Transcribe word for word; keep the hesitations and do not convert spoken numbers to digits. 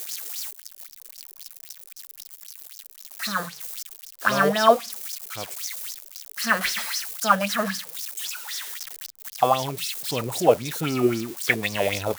ค่ะ ตาแล้ว มแล้ว ครับ ค่ะ ก่อนเลยค่ะ พลังสวนขวดนี่คือเป็นยังไงครับ?